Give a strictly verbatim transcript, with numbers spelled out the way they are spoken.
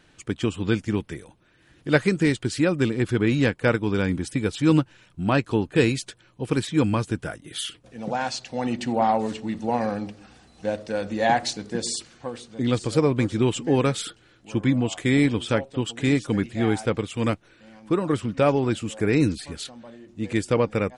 sospechoso del tiroteo. El agente especial del F B I a cargo de la investigación, Michael Cast, ofreció más detalles. En las pasadas veintidós horas, supimos que los actos que cometió esta persona fueron resultado de sus creencias y que estaba tratando